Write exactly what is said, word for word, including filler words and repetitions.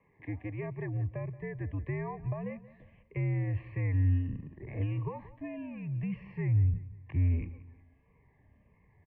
que quería preguntarte, te tuteo, ¿vale? Es el, el gospel, dicen que